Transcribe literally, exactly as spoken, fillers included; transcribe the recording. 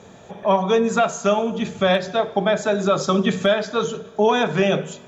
organização de festa, comercialização de festas ou eventos.